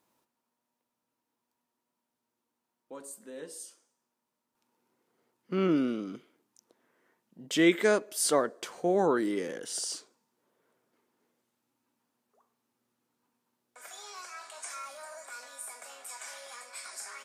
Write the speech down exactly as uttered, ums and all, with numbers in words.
What's this? Hmm. Jacob Sartorius.